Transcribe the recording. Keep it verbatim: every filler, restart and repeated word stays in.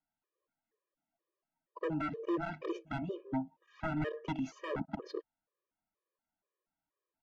Convertido al cristianismo, fue martirizado por su